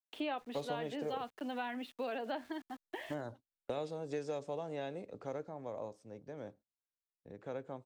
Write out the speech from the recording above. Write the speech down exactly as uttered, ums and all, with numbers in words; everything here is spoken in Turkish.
Ki yapmışlar, işte, ceza hakkını vermiş bu arada. He. Daha sonra ceza falan yani Karakan var altında değil mi? E, Karakan